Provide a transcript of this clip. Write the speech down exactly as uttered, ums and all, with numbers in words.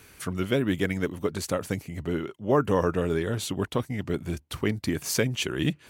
from the very beginning that we've got to start thinking about word order there. So we're talking about the twentieth century.